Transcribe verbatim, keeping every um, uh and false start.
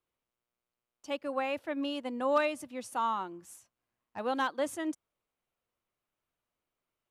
Take away from me the noise of your songs. I will not listen to